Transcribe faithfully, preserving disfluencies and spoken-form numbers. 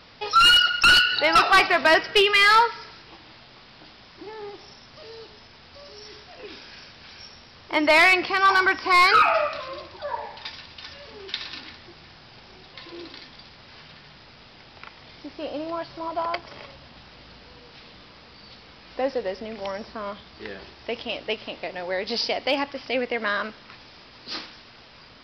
They look like they're both females. And they're in kennel number ten. You see any more small dogs? Those are those newborns, huh? Yeah. They can't they can't go nowhere just yet. They have to stay with their mom.